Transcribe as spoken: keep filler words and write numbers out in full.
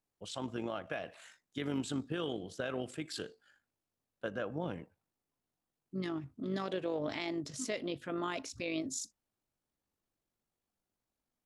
or something like that. Give him some pills, that'll fix it. But that won't. No, not at all. And certainly from my experience,